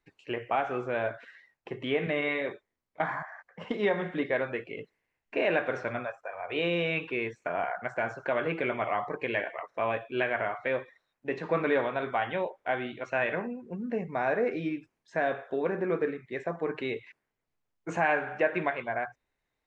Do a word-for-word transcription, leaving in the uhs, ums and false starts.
¿qué le pasa? O sea, ¿qué tiene? Ah, y ya me explicaron de que, que la persona no estaba bien, que estaba, no estaba en sus cabales y que lo amarraban porque le agarraba, le agarraba feo. De hecho, cuando le llevaban al baño, había, o sea, era un, un desmadre y, o sea, pobres de los de limpieza porque, o sea, ya te imaginarás.